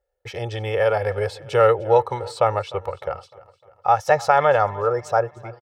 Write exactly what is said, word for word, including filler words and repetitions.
engineer at A W S. Joe, welcome so much to the podcast. Uh, thanks, Simon. I'm really excited to be here.